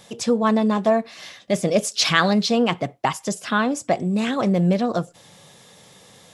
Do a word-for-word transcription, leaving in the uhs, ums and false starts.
to one another. Listen, it's challenging at the bestest times, but now in the middle of